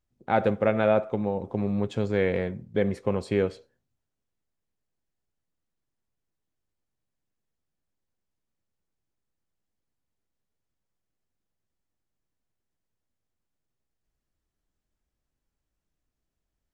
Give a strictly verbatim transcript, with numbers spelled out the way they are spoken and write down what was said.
a temprana edad como, como muchos de, de mis conocidos.